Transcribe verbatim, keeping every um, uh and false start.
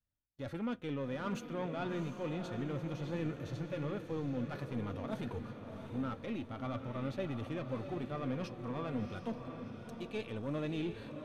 y afirma que lo de Armstrong, Aldrin y Collins en mil novecientos sesenta y nueve fue un montaje cinematográfico, una peli pagada por la NASA y dirigida por Kubrick nada menos, rodada en un plató, y que el bueno de Neil